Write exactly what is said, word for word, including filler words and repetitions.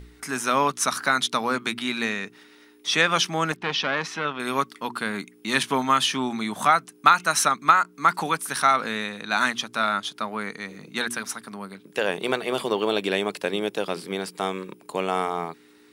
לזהות שחקן שאתה רואה בגיל שבע, שמונה, תשע, עשר, ולראות, אוקיי, יש פה משהו מיוחד. מה אתה שם, מה, מה קורץ לך אה, לעין שאתה, שאתה רואה אה, ילד צריך לשחק כדורגל? תראה, אם, אם אנחנו מדברים על הגילאים הקטנים יותר, אז מן הסתם כל, ה,